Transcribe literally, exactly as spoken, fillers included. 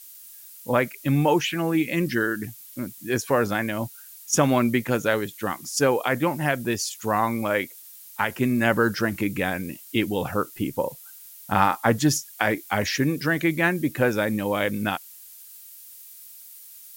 like emotionally injured, as far as I know, someone because I was drunk. So I don't have this strong, like, I can never drink again. It will hurt people. Uh, I just, I, I shouldn't drink again because I know I'm not